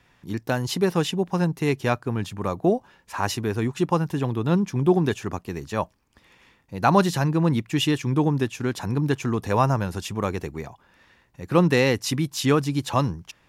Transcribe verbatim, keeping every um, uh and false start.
일단 십에서 십오 퍼센트의 계약금을 지불하고 사십에서 육십 퍼센트 정도는 중도금 대출을 받게 되죠. 나머지 잔금은 입주 시에 중도금 대출을 잔금 대출로 대환하면서 지불하게 되고요. 그런데 집이 지어지기 전